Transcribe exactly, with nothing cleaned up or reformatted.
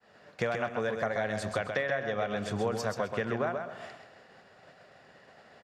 que van a poder cargar en su cartera, llevarla en su bolsa a cualquier lugar.